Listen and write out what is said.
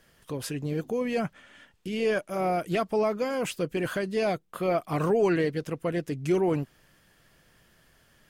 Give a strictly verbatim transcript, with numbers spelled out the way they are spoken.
Средневековья. И э, я полагаю, что, переходя к роли митрополита Геронтия,